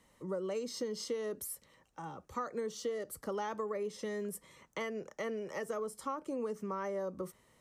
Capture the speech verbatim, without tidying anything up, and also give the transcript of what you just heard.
relationships, uh, partnerships, collaborations. And, and as I was talking with Maya before,